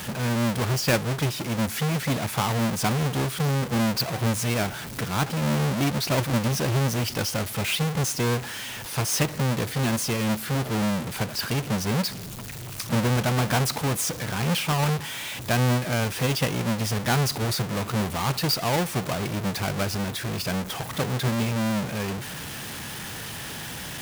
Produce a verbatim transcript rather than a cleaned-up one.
Ähm, du hast ja wirklich eben viel, viel Erfahrung sammeln dürfen und auch einen sehr geradlinigen Lebenslauf in dieser Hinsicht, dass da verschiedenste Facetten der finanziellen Führung vertreten sind. Und wenn wir da mal ganz kurz reinschauen, dann äh, fällt ja eben dieser ganz große Block Novartis auf, wobei eben teilweise natürlich dann Tochterunternehmen äh,